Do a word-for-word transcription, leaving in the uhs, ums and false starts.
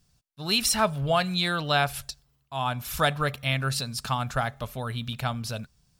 The Leafs have one year left on Frederik Andersen's contract before he becomes an